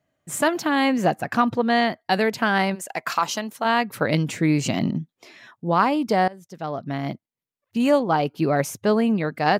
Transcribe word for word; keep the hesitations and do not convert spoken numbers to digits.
Sometimes that's a compliment, other times a caution flag for intrusion. Why does development feel like you are spilling your guts